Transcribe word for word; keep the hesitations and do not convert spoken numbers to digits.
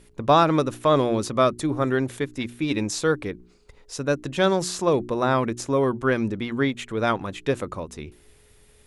The bottom of the funnel was about two hundred fifty feet in circuit, so that the gentle slope allowed its lower brim to be reached without much difficulty.